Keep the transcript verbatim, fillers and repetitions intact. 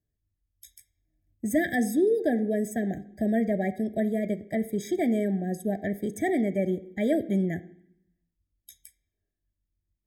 Za a zuga ruwan sama kamar da bakin ƙwarya daga ƙarfe shida na yamma zuwa ƙarfe tara na dare a yau ɗin nan.